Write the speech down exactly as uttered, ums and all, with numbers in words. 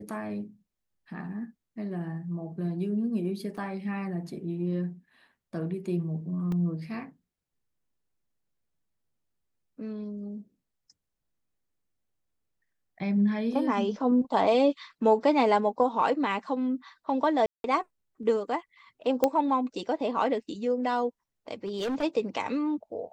tay hả? Hay là một là Dương với người yêu chia tay, hai là chị tự đi tìm một người khác? Ừm, Em thấy cái này không thể, một cái này là một câu hỏi mà không không có lời đáp được á. Em cũng không mong chị có thể hỏi được chị Dương đâu, tại vì em thấy tình cảm của